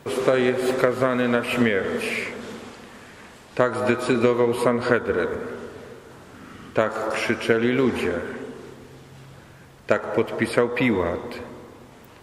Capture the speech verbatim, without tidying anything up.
Zostaje skazany na śmierć. Tak zdecydował Sanhedryn. Tak krzyczeli ludzie. Tak podpisał Piłat.